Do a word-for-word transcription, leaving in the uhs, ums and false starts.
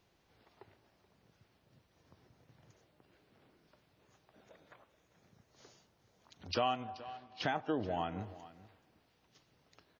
John chapter one,